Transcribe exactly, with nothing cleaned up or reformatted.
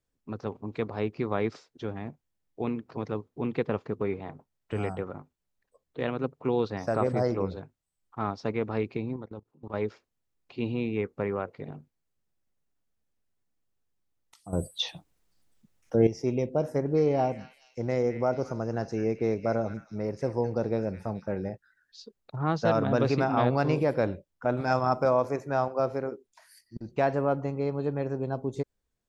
मतलब उनके भाई की वाइफ जो है, उन मतलब उनके तरफ के कोई है, हाँ। रिलेटिव है। तो यार मतलब क्लोज हैं, सगे काफ़ी भाई के। क्लोज हैं। हाँ, सगे भाई के ही, मतलब वाइफ की ही ये परिवार के हैं। अच्छा। तो इसीलिए, पर फिर भी यार इन्हें एक बार तो समझना चाहिए कि एक बार हम मेरे से फोन करके कंफर्म कर लें। स- हाँ सर, और मैं बल्कि बस मैं मैं आऊंगा तो नहीं क्या कल? कल मैं वहां पे ऑफिस में आऊंगा, फिर क्या जवाब देंगे ये मुझे मेरे से बिना पूछे?